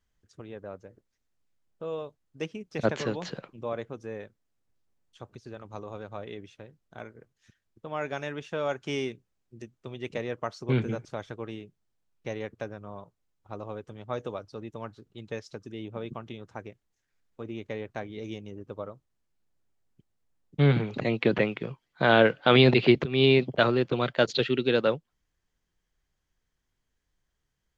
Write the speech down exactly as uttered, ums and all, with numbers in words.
ছড়িয়ে দেওয়া যায়। তো দেখি, চেষ্টা আচ্ছা করব। আচ্ছা। দোয়া রেখো যে সবকিছু যেন ভালোভাবে হয় এ বিষয়ে। আর তোমার গানের বিষয়ে আর কি, যে তুমি যে ক্যারিয়ার পার্সু হুম করতে হুম। যাচ্ছ, আশা করি ক্যারিয়ারটা যেন ভালোভাবে তুমি হয়তো বা, যদি তোমার ইন্টারেস্টটা যদি এইভাবেই কন্টিনিউ থাকে, ওইদিকে ক্যারিয়ারটা এগিয়ে নিয়ে যেতে পারো। হুম হুম, থ্যাংক ইউ থ্যাংক ইউ। আর আমিও দেখি, তুমি তাহলে তোমার কাজটা শুরু করে দাও।